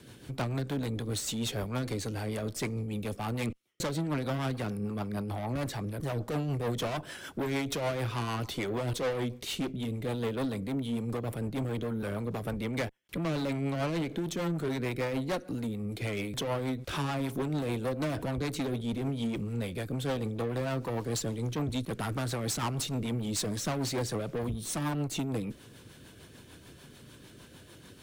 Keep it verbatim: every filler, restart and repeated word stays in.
等咧，都令到個市場咧其實係有正面嘅反應。首先我哋講下人民銀行咧，尋日又公布咗會再下調啊，再貼現嘅利率零點二五個百分點去到兩個百分點嘅。咁啊，另外咧，亦都將佢哋嘅一年期再貸款利率咧降低至到二點二五厘嘅，咁所以令到呢一個嘅上證綜指就彈翻上去三千點以上，收市嘅時候係報三千零